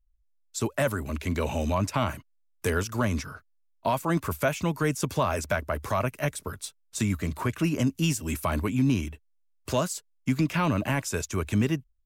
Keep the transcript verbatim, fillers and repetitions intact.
so everyone can go home on time. There's Grainger, offering professional-grade supplies backed by product experts so you can quickly and easily find what you need. Plus, you can count on access to a committed